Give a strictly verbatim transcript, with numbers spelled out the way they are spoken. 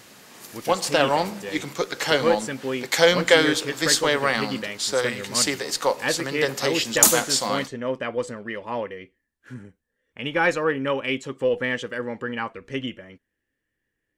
Once they're on, you can put the comb on. The comb goes this way around, so you can see that it's got some indentations on that side. To know that wasn't a real holiday. And you guys already know A took full advantage of everyone bringing out their piggy bank.